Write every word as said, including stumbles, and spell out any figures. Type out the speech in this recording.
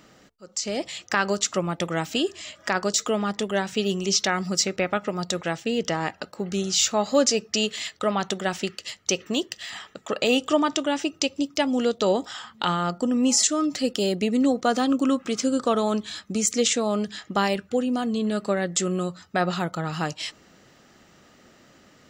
হচ্ছে কাগজ ক্রোমাটোগ্রাফি। কাগজ ক্রোমাটোগ্রাফির ইংলিশ টার্ম হচ্ছে পেপার ক্রোমাটোগ্রাফি। এটা খুবই সহজ একটি ক্রোমাটোগ্রাফিক টেকনিক। এই ক্রোমাটোগ্রাফিক টেকনিকটা মূলত কোনো মিশ্রণ থেকে বিভিন্ন উপাদানগুলো পৃথকীকরণ, বিশ্লেষণ বা এর পরিমাণ নির্ণয় করার জন্য ব্যবহার করা হয়।